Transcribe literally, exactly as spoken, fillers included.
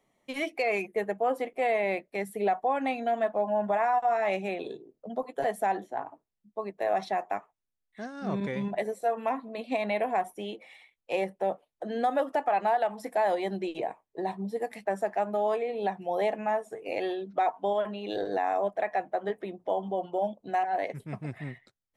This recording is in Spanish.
Y es que, que te puedo decir que, que si la ponen no me pongo brava, es el, un poquito de salsa, un poquito de bachata. Ah, ok. Mm, esos son más mis géneros así. Esto, no me gusta para nada la música de hoy en día. Las músicas que están sacando hoy, las modernas, el Bad Bunny, la otra cantando el ping pong bombón, nada de eso.